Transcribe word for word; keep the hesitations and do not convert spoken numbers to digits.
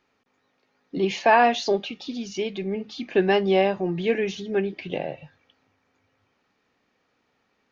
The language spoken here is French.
Les phages sont utilisés de multiples manières en biologie moléculaire.